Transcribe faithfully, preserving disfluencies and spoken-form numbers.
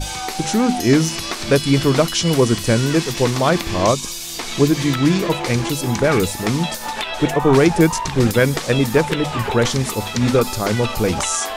The truth is that the introduction was attended upon my part with a degree of anxious embarrassment, which operated to prevent any definite impressions of either time or place.